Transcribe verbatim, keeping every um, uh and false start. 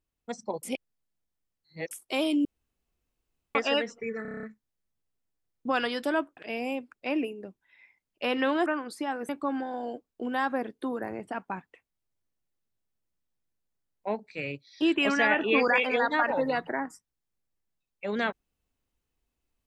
Pues como Sí. En- ese eh, vestido. bueno, yo te lo... eh, es lindo. Eh, no es pronunciado, es como una abertura en esa parte. Ok. Y O tiene una sea, y ese abertura en es la una parte de boda, atrás. es una